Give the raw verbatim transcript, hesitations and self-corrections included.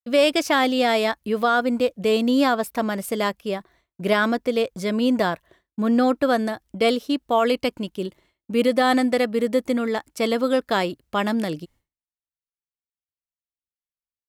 വിവേകശാലിയായ യുവാവിന്റെ ദയനീയാവസ്ഥ മനസ്സിലാക്കിയ ഗ്രാമത്തിലെ ജമീന്ദാർ മുന്നോട്ടുവന്ന് ഡൽഹി പോളിടെക്നിക്കിൽ ബിരുദാനന്തര ബിരുദത്തിനുള്ള ചെലവുകൾക്കായി പണം നൽകി.